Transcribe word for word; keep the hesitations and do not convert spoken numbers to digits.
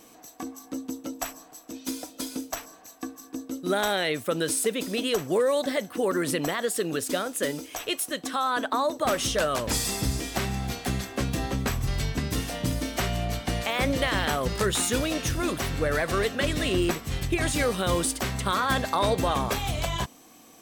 Live from the Civic Media World Headquarters in Madison, Wisconsin, it's the Todd Albaugh Show. And now, pursuing truth wherever it may lead, here's your host, Todd Albaugh.